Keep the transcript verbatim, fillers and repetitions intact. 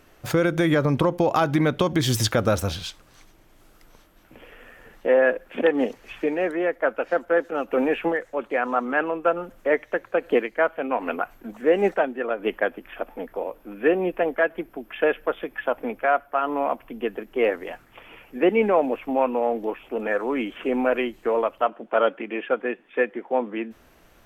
Φέρετε για τον τρόπο αντιμετώπισης της κατάστασης. Ε, Θέμη, στην Εύβοια καταρχάς πρέπει να τονίσουμε ότι αναμένονταν έκτακτα καιρικά φαινόμενα. Δεν ήταν δηλαδή κάτι ξαφνικό. Δεν ήταν κάτι που ξέσπασε ξαφνικά πάνω από την κεντρική Εύβοια. Δεν είναι όμως μόνο ο όγκος του νερού, οι χήμαροι και όλα αυτά που παρατηρήσατε σε τυχόν βίντεο